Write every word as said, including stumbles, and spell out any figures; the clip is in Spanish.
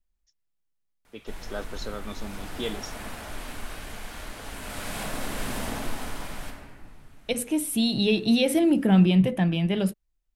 de que pues, las personas no son muy fieles. Es que sí, y, y es el microambiente también de los